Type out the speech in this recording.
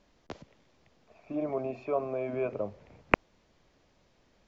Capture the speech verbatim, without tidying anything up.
фильм унесенные ветром